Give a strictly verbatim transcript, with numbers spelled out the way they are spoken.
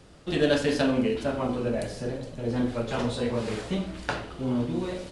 tutti della stessa lunghezza, quanto deve essere. Per esempio facciamo sei quadretti, uno, due